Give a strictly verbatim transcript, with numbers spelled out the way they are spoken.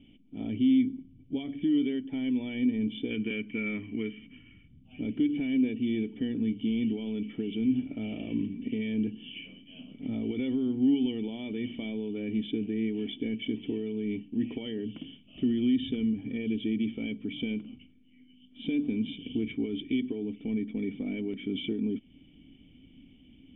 Uh, he walked through their timeline and said that uh, with a good time that he had apparently gained while in prison, um, and uh, whatever rule or law they follow, that he said they were statutorily required to release him at his eighty-five percent sentence, which was April of twenty twenty-five, which was certainly